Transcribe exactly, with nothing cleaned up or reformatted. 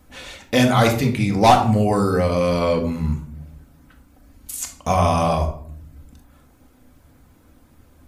And I think a lot more um, uh,